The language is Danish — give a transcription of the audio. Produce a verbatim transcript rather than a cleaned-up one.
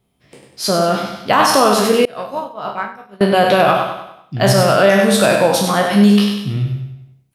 Så jeg står jo selvfølgelig og råber og banker på den der dør. Mm. Altså, og jeg husker, at jeg går så meget i panik. Mm.